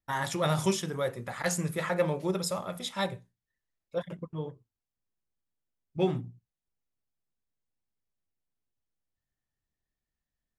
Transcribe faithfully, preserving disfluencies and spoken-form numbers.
هشوف، انا هخش دلوقتي، انت حاسس ان في حاجه موجوده بس هو مفيش حاجه في الاخر كله. بوم.